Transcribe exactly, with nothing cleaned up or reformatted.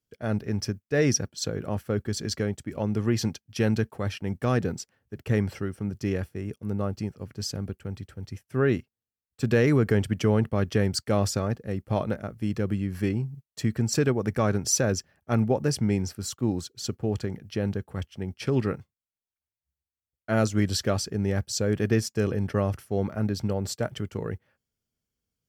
And in today's episode, our focus is going to be on the recent gender questioning guidance that came through from the D F E on the nineteenth of December twenty twenty-three. Today, we're going to be joined by James Garside, a partner at V W V, to consider what the guidance says and what this means for schools supporting gender questioning children. As we discuss in the episode, it is still in draft form and is non-statutory.